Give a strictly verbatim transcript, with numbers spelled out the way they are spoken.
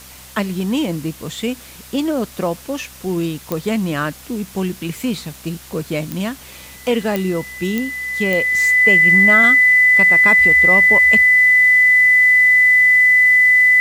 Αλγινή εντύπωση είναι ο τρόπος που η οικογένειά του, η πολυπληθής αυτή η οικογένεια, εργαλειοποιεί και στεγνά κατά κάποιο τρόπο